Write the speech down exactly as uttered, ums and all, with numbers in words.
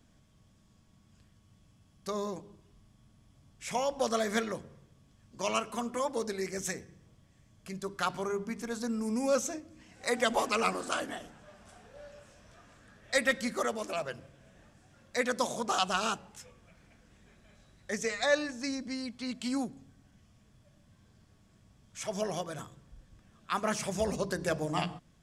তো সব বদলাই ফেললো, গলার কণ্ঠও বদলে গেছে, কিন্তু কাপড়ের ভিতরে যে নুনু আছে এটা বদলানো যায় নাই। এটা কি করে বদলাবেন? এটা তো খোদা আদাত। এই যে এল জি বি টি কিউ সফল হবে না, আমরা সফল হতে দেব না।